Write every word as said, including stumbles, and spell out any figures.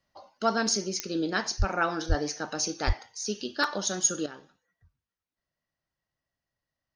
Poden ser discriminats per raons de discapacitat psíquica o sensorial.